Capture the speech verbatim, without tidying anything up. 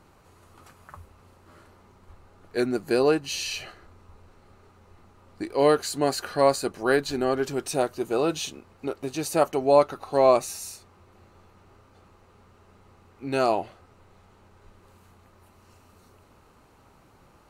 In the village, the orcs must cross a bridge in order to attack the village. No, they just have to walk across. No.